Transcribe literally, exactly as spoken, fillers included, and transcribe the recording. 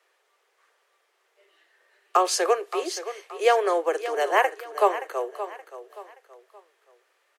Al segon pis hi ha una obertura d'arc còncau.